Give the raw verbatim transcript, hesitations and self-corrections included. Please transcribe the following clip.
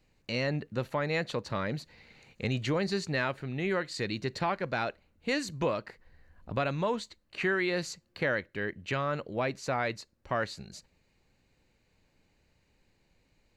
and the Financial Times. And he joins us now from New York City to talk about his book about a most curious character, John Whitesides Parsons.